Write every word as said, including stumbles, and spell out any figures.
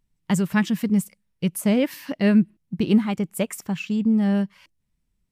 Also Functional Fitness itself ähm, beinhaltet sechs verschiedene